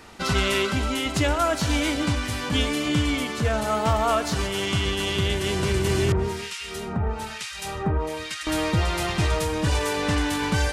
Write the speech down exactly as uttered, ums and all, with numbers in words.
借一家亲，一家亲。